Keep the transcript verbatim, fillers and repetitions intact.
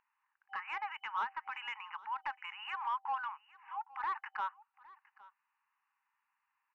கல்யாண வீட்டு வாசப்படியில நீங்க போட்ட பெரிய மாக்கோலம் சூப்பரா இருக்குக்கா.